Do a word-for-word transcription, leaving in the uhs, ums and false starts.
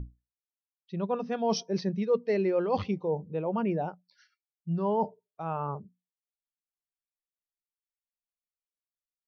Si no conocemos el sentido teleológico de la humanidad, no, uh,